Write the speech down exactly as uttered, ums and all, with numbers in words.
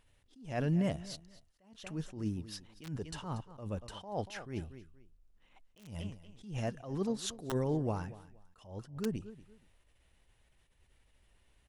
He had a nest thatched with leaves in the top of a tall tree, and he had a little squirrel wife called Goody.